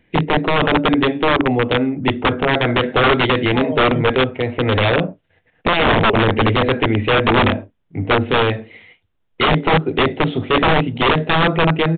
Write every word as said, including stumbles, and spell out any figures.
Sí, están como tan pendientes o como tan dispuestos a cambiar todo lo que ya tienen, todos los métodos que han generado, como la inteligencia artificial de una. Entonces, estos, estos sujetos ni siquiera estaban planteando